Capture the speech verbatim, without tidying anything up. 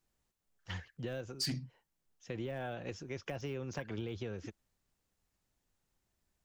Ya sí. Sería, es, es casi un sacrilegio decir.